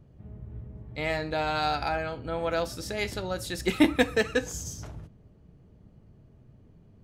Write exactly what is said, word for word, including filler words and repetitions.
And uh, I don't know what else to say, so let's just get into this.